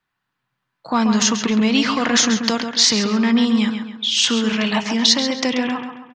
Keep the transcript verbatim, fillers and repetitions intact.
Cuando su primer hijo resultó ser una niña, su relación se deterioró.